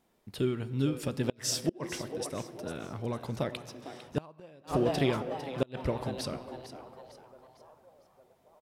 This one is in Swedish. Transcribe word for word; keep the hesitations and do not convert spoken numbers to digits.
tur nu för att det är väldigt svårt faktiskt att eh, hålla kontakt. Jag hade två, tre väldigt bra kompisar.